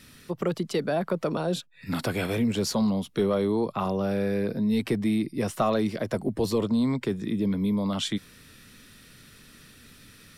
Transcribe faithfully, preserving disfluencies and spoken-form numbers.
oproti tebe, ako to máš? No tak ja verím, že so mnou spievajú, ale niekedy ja stále ich aj tak upozorním, keď ideme mimo našich